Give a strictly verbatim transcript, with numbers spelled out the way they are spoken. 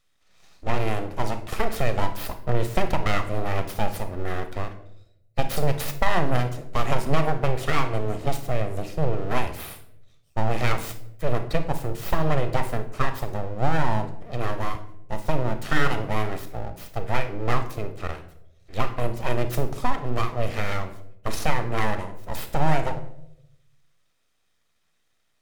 When, as a country that's rethinking the United States of America, it's an experiment that has never been tried in the history of the human race. And we have, you know, people from so many different parts of the world, you know, the, the thing we're taught in grammar schools, the great melting pot. And, and it's important that we have a shared narrative, a story that